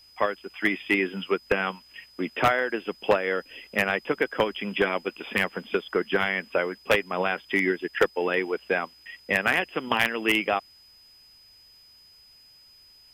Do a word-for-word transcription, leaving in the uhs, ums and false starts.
parts of three seasons with them, retired as a player, and I took a coaching job with the San Francisco Giants. I played my last two years at triple A with them, and I had some minor league